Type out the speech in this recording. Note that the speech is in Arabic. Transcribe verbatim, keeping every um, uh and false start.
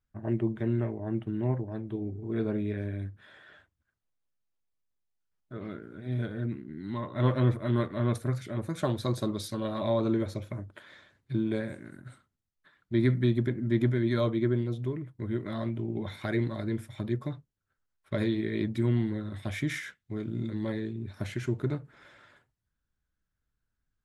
عنده الجنة وعنده النار وعنده ويقدر ي... ما- انا انا انا انا ما اتفرجتش انا ما اتفرجتش على المسلسل، بس انا اه ده اللي بيحصل فعلا. ال... بيجيب بيجيب بيجيب بيجيب, اه بيجيب الناس دول، ويبقى عنده حريم قاعدين في حديقة، فيديهم حشيش، ولما يحششوا كده